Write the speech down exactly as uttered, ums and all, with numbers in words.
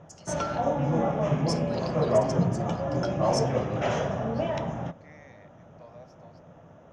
Es que sí, no se puede ni cuál estás pensando en que tú vas a